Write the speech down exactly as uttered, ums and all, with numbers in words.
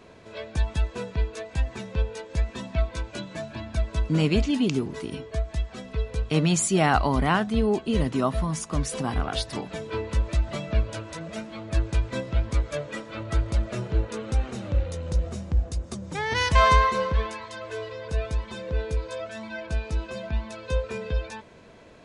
Nevidljivi ljudi. Emisija o radiju i radiofonskom stvaralaštvu.